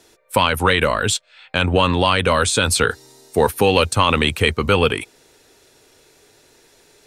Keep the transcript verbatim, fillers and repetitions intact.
five radars, and one LiDAR sensor for full autonomy capability.